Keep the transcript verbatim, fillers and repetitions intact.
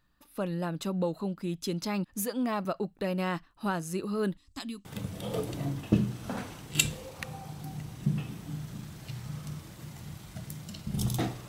phần làm cho bầu không khí chiến tranh giữa Nga và Ukraine hòa dịu hơn, tạo điều